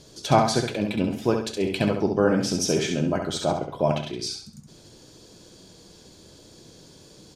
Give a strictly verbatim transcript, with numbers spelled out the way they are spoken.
toxic and can inflict a chemical burning sensation in microscopic quantities.